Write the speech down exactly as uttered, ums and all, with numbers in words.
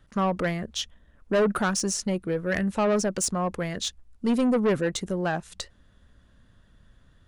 small branch. Road crosses Snake River and follows up a small branch, leaving the river to the left.